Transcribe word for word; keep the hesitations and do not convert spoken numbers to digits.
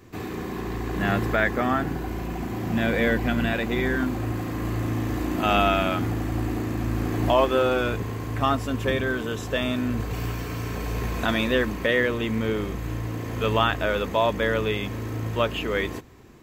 Now it's back on. No air coming out of here. Uh, all the concentrators are staying. I mean, they're barely moved. The line or the ball barely fluctuates.